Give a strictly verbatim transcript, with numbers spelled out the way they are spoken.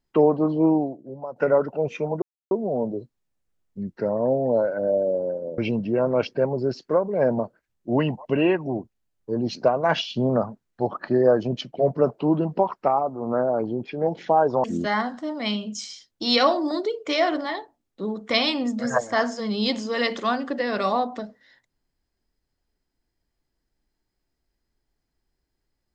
todo o, o material de consumo do, do mundo. Então, é, hoje em dia nós temos esse problema. O emprego ele está na China, porque a gente compra tudo importado, né? A gente não faz um... Exatamente. E é o mundo inteiro, né? O tênis dos Estados Unidos, o eletrônico da Europa.